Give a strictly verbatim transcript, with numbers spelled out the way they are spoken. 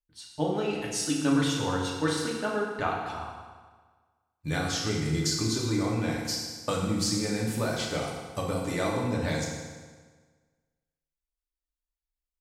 only at Sleep Number stores or sleep number dot com. Now streaming exclusively on Max, a new C N N flash doc about the album that has